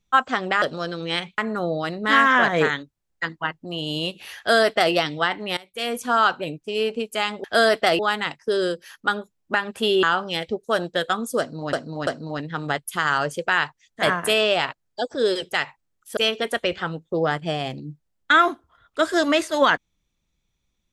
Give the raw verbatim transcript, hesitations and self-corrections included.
ชอบทางด้านสวดมนต์ตรงเนี้ยด้านโน้นใชมากกว่าทาง่ทางวัดนี้เออแต่อย่างวัดเนี้ยเจ๊ชอบอย่างที่ที่แจ้งเออแต่อ้วนอ่ะคือบางบางทีเช้าเงี้ยทุกคนจะต้องสวดมนต์สวดมนต์สวดมนต์ทำวัดเช้าใช่ป่ะแต่เจ๊ค่ะอ่ะก็คือจากเจ๊ก็จะไปทำครัวแทนเอ้าก็คือไม่สวด